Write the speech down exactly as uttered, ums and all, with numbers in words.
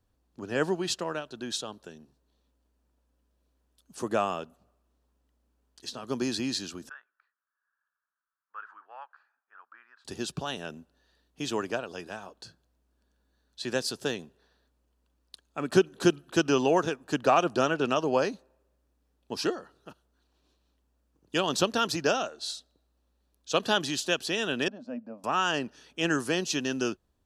Whenever we start out to do something for God, it's not going to be as easy as we think. But if we walk in obedience to His plan, He's already got it laid out. See, that's the thing. I mean, could could could the Lord have, could God have done it another way? Well, sure. You know, and sometimes He does. Sometimes He steps in, and it is a divine intervention in the